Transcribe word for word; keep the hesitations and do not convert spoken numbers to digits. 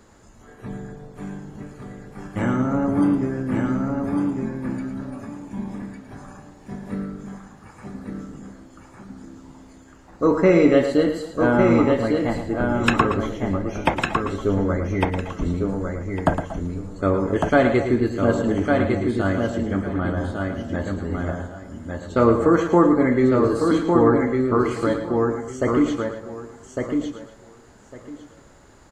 I wonder, I wonder. Okay, that's it. Okay, um, that's it. Um, there's still right here next to me. Still right here next to me. So let's try to get through this lesson. Let's try to get through this lesson. Jump to my left side. Jump to my left. So the first chord we're going to do so is the first chord we're going to do first fret chord, second fret chord, second fret, second.